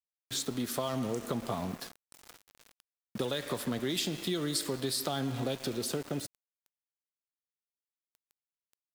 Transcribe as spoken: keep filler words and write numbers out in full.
to be far more compound. The lack of migration theories for this time led to the circumstance